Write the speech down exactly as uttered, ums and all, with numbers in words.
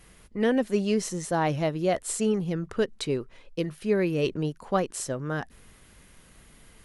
None of the uses I have yet seen him put to infuriate me quite so much.